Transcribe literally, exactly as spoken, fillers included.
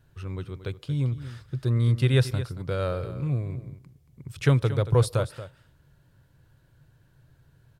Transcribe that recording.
должен быть вот таким. Это неинтересно, когда, ну, в чем тогда просто